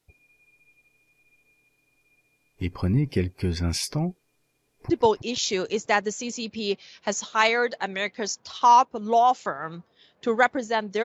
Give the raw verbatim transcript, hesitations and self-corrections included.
Et prenez quelques instants. The issue is that the C C P has hired America's top law firm to represent their